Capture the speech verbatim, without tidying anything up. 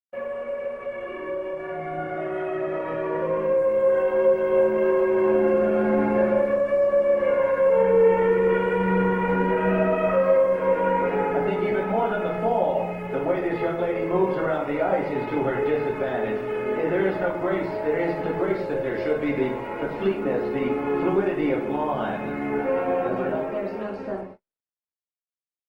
To her disadvantage. There is no grace, there isn't the grace that there should be, the, the fleetness, the fluidity of line. There's no sense.